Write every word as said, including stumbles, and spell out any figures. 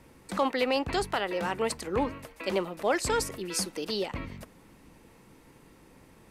Complementos para elevar nuestro look. Tenemos bolsos y bisutería.